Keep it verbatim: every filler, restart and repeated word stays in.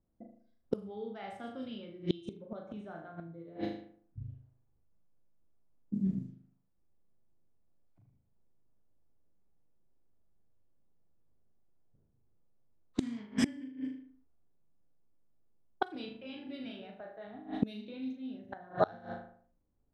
तो वो वैसा तो नहीं है दीदी कि बहुत ही ज्यादा मंदिर है। मेंटेन भी नहीं है, पता है, मेंटेन नहीं है सारा।